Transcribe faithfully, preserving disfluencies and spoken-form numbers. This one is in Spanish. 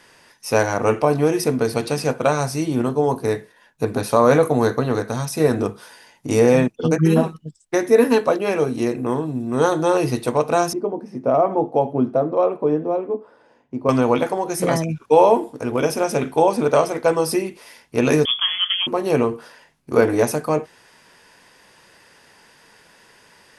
Se agarró el pañuelo y se empezó a echar hacia atrás así, y uno como que empezó a verlo como que, coño, ¿qué estás haciendo? Y él, ¿pero qué tienes, No, qué tienes en el pañuelo? Y él, no, nada, nada, y se echó para atrás así como que si estábamos ocultando algo, cogiendo algo. Y cuando el guardia como que se le claro. acercó, el guardia se le acercó, se le estaba acercando así, y él le dijo, "¿El pañuelo?". Y bueno, ya sacó el